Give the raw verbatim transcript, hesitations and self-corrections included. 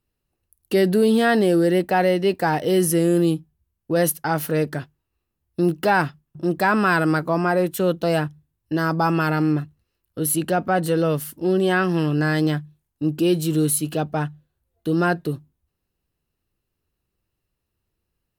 Kedu ihe a na-ewerekarị dịka eze nri West Africa, nke a nke a maara maka ọmarịcha ụtọ ya na agba mara mma? Osikapa jollof, nri a hụrụ n'anya nke e jiri osikapa, tomato